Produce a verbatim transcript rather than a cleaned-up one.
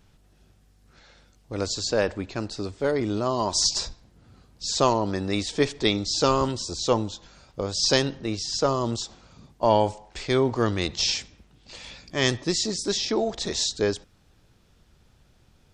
Well, as I said, we come to the very last psalm in these fifteen psalms, the songs of ascent, these psalms of pilgrimage. And this is the shortest. There's